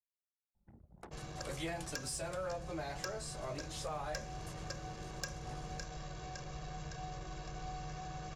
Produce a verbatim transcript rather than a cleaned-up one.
Again, to the center of the mattress on each side.